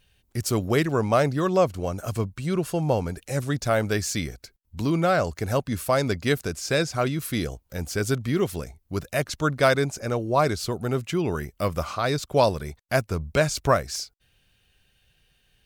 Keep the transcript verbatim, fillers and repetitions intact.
It's a way to remind your loved one of a beautiful moment every time they see it. Blue Nile can help you find the gift that says how you feel and says it beautifully, with expert guidance and a wide assortment of jewelry of the highest quality at the best price.